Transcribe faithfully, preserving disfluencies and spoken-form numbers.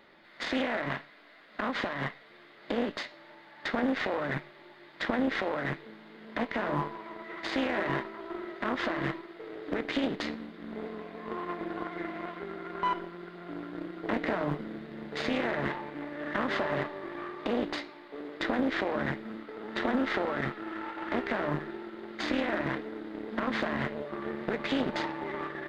Sierra Alpha eight twenty-four twenty-four Echo Sierra Alpha. Repeat. Echo Sierra Alpha eight twenty-four twenty-four Echo Sierra Alpha. Repeat.